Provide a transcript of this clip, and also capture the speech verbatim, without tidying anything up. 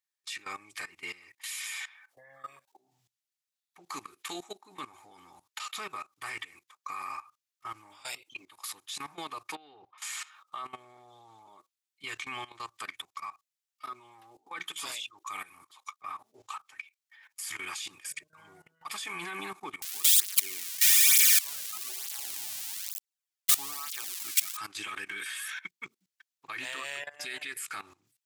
違うみたいで、北部、東北部の方の、例えば大連とか、あの、北京とかそっちの方だと、あのー、焼き物だったりとか、あのー、割とちょっと塩辛いものとかが多かったりするらしいんですけども、私は南の方旅行してて、あのー、東南アジアの空気が感じられる、割と清潔感